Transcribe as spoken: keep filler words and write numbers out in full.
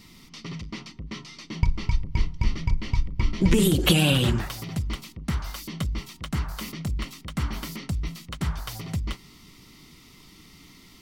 Beat Game.